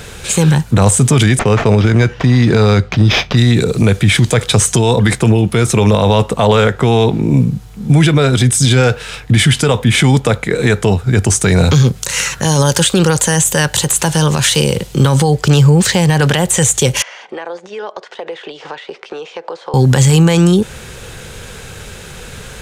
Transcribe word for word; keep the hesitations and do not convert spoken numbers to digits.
Chceme. Dá se to říct, ale samozřejmě ty knížky nepíšu tak často, abych to mohl úplně srovnávat, ale jako můžeme říct, že když už teda píšu, tak je to, je to stejné. Uh-huh. V letošním roce jste představil vaši novou knihu Vše je na dobré cestě. Na rozdíl od předešlých vašich knih, jako jsou Bezejmení,